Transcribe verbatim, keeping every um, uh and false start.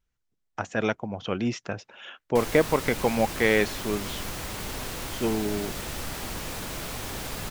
hacerla como solistas. ¿Por qué? Porque como que sus, su